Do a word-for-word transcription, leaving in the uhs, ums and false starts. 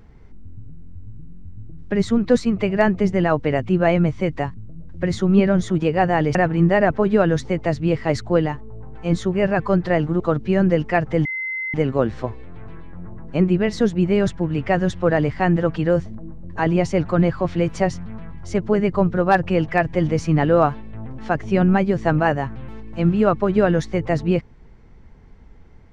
Presuntos integrantes de la operativa M Z, presumieron su llegada al para brindar apoyo a los Zetas vieja escuela, en su guerra contra el Grupo Scorpión del Cártel del Golfo. En diversos videos publicados por Alejandro Quiroz, alias el Conejo Flechas, se puede comprobar que el Cártel de Sinaloa, facción Mayo Zambada, envió apoyo a los Zetas vieja